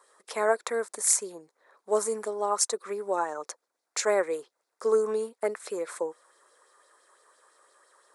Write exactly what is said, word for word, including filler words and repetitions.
The character of the scene was in the last degree wild, dreary, gloomy, and fearful.